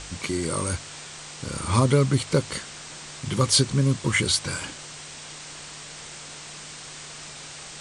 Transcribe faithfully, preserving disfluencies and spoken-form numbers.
díky, ale hádal bych tak dvacet minut po šesté.